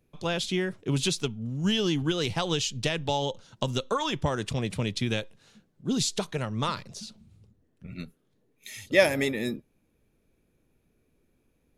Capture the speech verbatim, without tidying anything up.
last year. It was just the really, really hellish dead ball of the early part of twenty twenty-two that really stuck in our minds. Mm-hmm. Yeah, I mean, it,